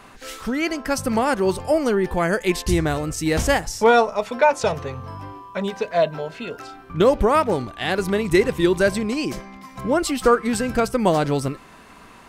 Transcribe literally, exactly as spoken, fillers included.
Creating custom modules only require H T M L and C S S. Well, I forgot something. I need to add more fields. No problem. Add as many data fields as you need. Once you start using custom modules and